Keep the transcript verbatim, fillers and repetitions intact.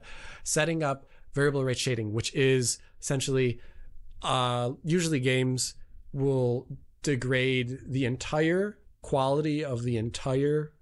setting up variable rate shading, which is essentially uh, usually games will degrade the entire quality of the entire